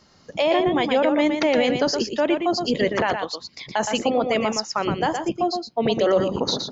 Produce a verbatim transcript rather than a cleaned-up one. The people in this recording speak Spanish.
eran mayormente eventos históricos y retratos, así como temas fantásticos o mitológicos.